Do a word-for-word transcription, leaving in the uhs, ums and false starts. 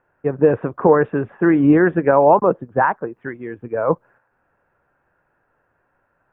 of this, of course, is three years ago, almost exactly three years ago.